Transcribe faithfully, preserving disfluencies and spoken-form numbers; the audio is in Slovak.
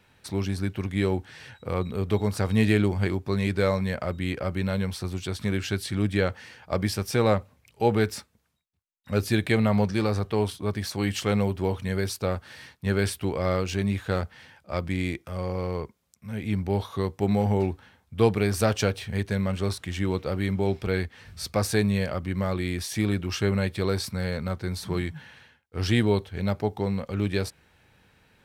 slúži s liturgiou dokonca v nedeľu, hej, úplne ideálne, aby, aby na ňom sa zúčastnili všetci ľudia, aby sa celá obec cirkevná modlila za, toho, za tých svojich členov dvoch, nevesta, nevestu a ženicha, aby uh, im Boh pomohol dobre začať, hej, ten manželský život, aby im bol pre spasenie, aby mali síly duševné, telesné na ten svoj život. Hej, napokon ľudia